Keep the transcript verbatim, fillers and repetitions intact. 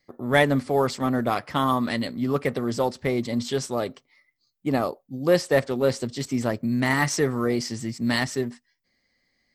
random forest runner dot com, and it, you look at the results page, and it's just like, you know, list after list of just these like massive races, these massive